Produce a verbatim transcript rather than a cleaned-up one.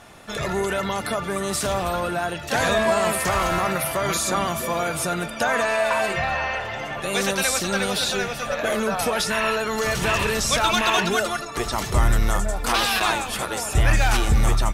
Doubled up my cup and it's a whole lot of dirt. Where I'm from, I'm the first song Forbes on the thirty. They ain't never seen no shit. Brand new Porsche nine eleven red velvet inside my whip. Bitch, I'm burning up. Call it fire truck. They say I'm heating up. Bitch, I'm